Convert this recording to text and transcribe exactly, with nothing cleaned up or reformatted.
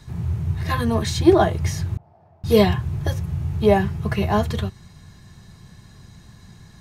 I gotta know what she likes. Yeah, that's, yeah, okay, I'll have to talk.